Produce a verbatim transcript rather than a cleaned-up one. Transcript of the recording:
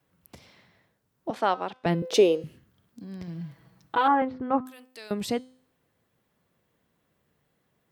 Og það var Ben Jean. Mm. Aðeins nokkrum dögum seinna